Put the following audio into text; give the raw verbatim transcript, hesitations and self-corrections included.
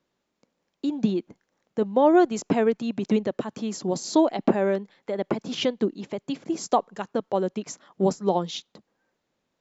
Indeed, the moral disparity between the parties was so apparent that a petition to effectively stop gutter politics was launched.